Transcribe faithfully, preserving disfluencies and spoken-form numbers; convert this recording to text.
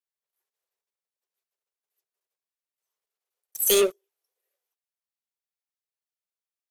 Sì.